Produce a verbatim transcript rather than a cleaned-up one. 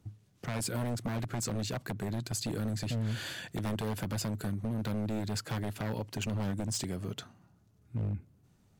Price-Earnings-Multiples auch nicht abgebildet, dass die Earnings sich mhm. eventuell verbessern könnten und dann die, das K G V optisch nochmal günstiger wird. Mhm.